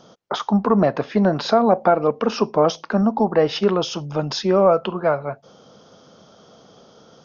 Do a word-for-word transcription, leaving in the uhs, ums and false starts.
Es compromet a finançar la part del pressupost que no cobreixi la subvenció atorgada.